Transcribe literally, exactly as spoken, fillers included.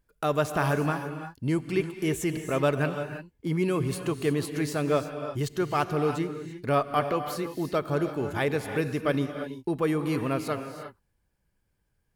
अवस्थाहरूमा nucleic acid प्रवर्धन, इम्युनोहिस्टोकेमिस्ट्रीसँग histopathology र अटोप्सी ऊतकहरूको भाइरस वृद्धि पनि उपयोगी हुन सक्छ।